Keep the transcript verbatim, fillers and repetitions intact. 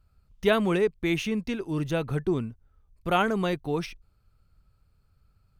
त्यामुळे पेशींतील ऊर्जा घटून प्राणमय कोश